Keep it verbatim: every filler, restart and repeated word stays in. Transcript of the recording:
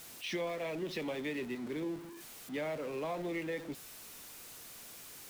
Cioara nu se mai vede din grâu, iar lanurile cu